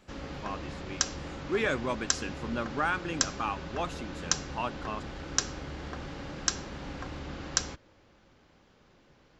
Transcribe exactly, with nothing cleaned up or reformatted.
far this week. Rio Robertson from the Rambling About Washington podcast.